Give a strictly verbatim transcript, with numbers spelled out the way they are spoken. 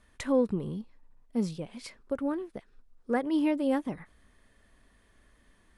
told me as yet but one of them. Let me hear the other.